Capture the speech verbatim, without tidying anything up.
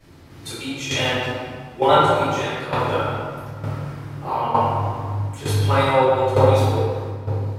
to each end, one to each end of the um, just plain old twenty spool.